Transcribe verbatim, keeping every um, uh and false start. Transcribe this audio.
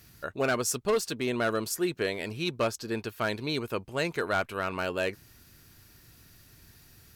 when I was supposed to be in my room sleeping, and he busted in to find me with a blanket wrapped around my leg.